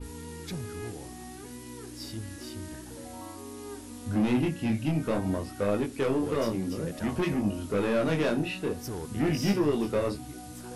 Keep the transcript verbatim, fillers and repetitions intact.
Güneyli Kirgin Kanmaz Galip Yavuz Dağı'nda yüpe gündüz galeyana gelmiş de Gülgiloğlu Gazi